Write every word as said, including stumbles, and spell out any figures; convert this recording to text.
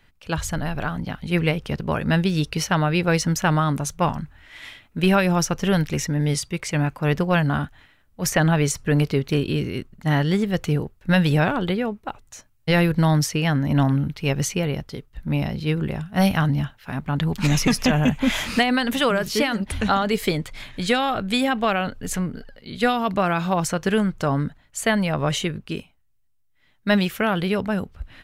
klassen över Anja. Julia gick i Göteborg. Men vi gick ju samma, vi var ju som samma andas barn. Vi har ju hasat runt liksom i mysbyxor i de här korridorerna. Och sen har vi sprungit ut i, i det här livet ihop. Men vi har aldrig jobbat. Jag har gjort någon scen i någon tv-serie typ med Julia. Nej, Anja. Fan, jag blandade ihop mina systrar här. Nej, men förstår du? Känt, ja, det är fint. Jag, vi har bara, liksom, jag har bara hasat runt dem sen jag var tjugo. Men vi får aldrig jobba ihop.